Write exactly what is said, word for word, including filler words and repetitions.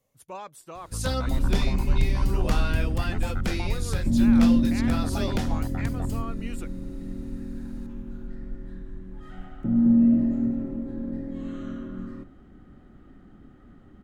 It's Bob Stopper. Something new, I wind up being sent to Golden's Castle. On Amazon Music.